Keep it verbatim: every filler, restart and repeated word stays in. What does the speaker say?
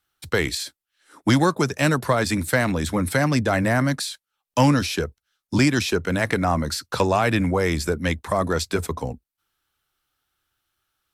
Space. We work with enterprising families when family dynamics, ownership, leadership, and economics collide in ways that make progress difficult.